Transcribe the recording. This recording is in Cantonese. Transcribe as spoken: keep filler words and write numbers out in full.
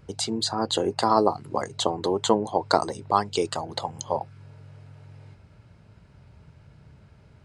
喺尖沙咀加蘭圍撞到中學隔離班嘅舊同學